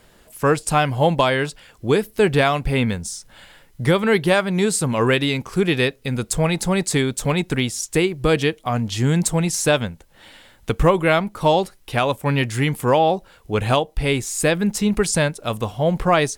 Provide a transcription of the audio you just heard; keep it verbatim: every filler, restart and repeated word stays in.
first-time homebuyers with their down payments. Governor Gavin Newsom already included it in the twenty twenty-two twenty-three state budget on June twenty-seventh. The program, called California Dream for All, would help pay seventeen percent of the home price